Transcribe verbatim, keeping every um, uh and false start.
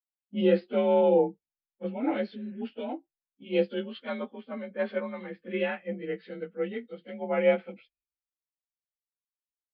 Y esto, pues bueno, es un gusto y estoy buscando justamente hacer una maestría en dirección de proyectos. Tengo varias